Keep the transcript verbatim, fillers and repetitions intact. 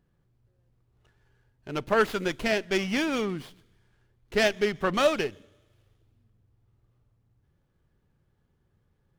And a person that can't be used can't be promoted.